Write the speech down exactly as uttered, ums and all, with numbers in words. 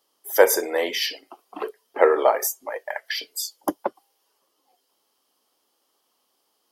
fascination that paralyzed my actions.